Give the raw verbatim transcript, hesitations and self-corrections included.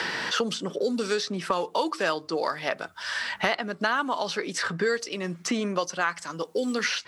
soms nog onbewust niveau ook wel doorhebben. He, en met name als er iets gebeurt in een team wat raakt aan de onderste